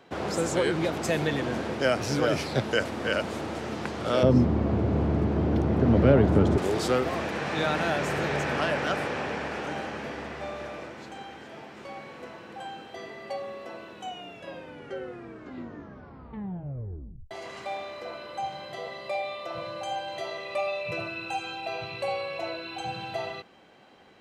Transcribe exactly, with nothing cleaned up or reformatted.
So this is what you can get for ten million, isn't it? Yeah. This is what yeah. You... yeah, yeah. Um, get my bearings first of all, so... Yeah, I know, that's the thing, isn't it? High enough.